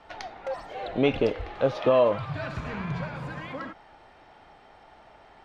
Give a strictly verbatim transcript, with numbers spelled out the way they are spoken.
Make it. Let's go.